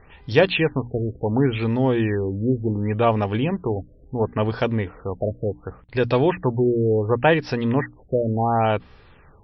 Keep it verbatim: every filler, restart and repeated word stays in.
Я честно скажу, что мы с женой ездили недавно в Ленту, ну, вот на выходных прошедших, для того, чтобы затариться немножко на